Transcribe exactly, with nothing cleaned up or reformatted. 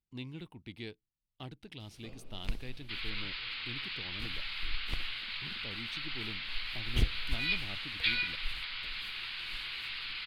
നിങ്ങടെ കുട്ടിക്ക് അടുത്ത ക്ലാസ്സിലേക്ക് സ്ഥാനക്കയറ്റം കിട്ടുമെന്ന് എനിക്ക് തോന്നണില്ല. ഒരു പരീക്ഷയ്ക്ക് പോലും അവന് നല്ല മാർക്ക് കിട്ടിയിട്ടില്ല.